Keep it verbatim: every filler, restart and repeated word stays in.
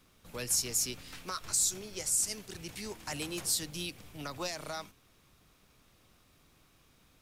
qualsiasi, ma assomiglia sempre di più all'inizio di una guerra.